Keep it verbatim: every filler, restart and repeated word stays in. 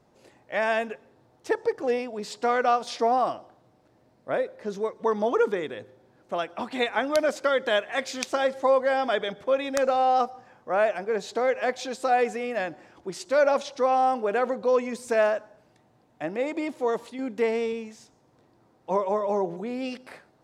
And typically, we start off strong, right? Because we're, we're motivated. For like, okay, I'm going to start that exercise program. I've been putting it off, right? I'm going to start exercising. And we start off strong, whatever goal you set. And maybe for a few days or, or, or a week